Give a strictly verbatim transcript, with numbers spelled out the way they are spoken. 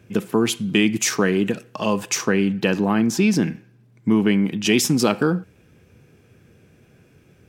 the first big trade of trade deadline season, moving Jason Zucker